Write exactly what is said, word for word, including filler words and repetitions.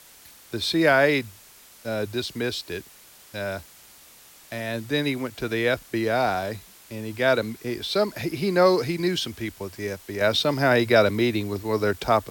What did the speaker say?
the C I A uh, dismissed it, uh, and then he went to the F B I, and he got a he, some he know he knew some people at the F B I. Somehow he got a meeting with one of their top